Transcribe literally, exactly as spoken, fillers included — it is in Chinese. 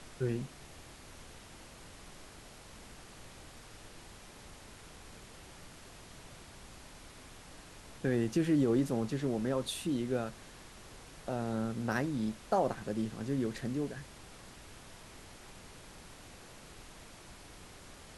对，对，就是有一种，就是我们要去一个呃难以到达的地方，就有成就感。